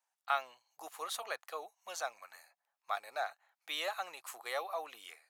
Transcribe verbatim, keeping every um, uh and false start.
आं गुफुर चकलेटखौ मोजां मोनो मानोना बेयो आंनि खुगायाव आवलियो।